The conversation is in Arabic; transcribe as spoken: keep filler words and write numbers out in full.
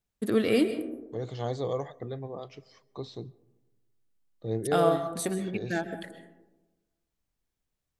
بتقول ايه؟ بقولك عشان عايز ابقى اروح اكلمها بقى نشوف القصة دي. طيب ايه اه، رأيك ده شيء مهم في جدا على اسم فكرة.